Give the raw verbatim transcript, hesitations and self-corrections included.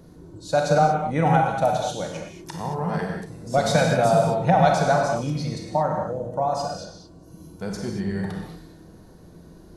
Sets it up, you don't have to touch a switch. All right. Like I said, uh, yeah, like I said, that was the easiest part of the whole process. That's good to hear.